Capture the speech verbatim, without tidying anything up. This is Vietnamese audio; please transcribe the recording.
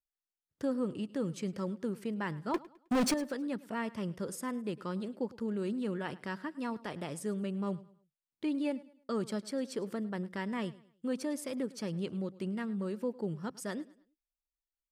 Thừa hưởng ý tưởng truyền thống từ phiên bản gốc, người chơi vẫn nhập vai thành thợ săn để có những cuộc thu lưới nhiều loại cá khác nhau tại đại dương mênh mông. Tuy nhiên, ở trò chơi Triệu Vân bắn cá này, người chơi sẽ được trải nghiệm một tính năng mới vô cùng hấp dẫn.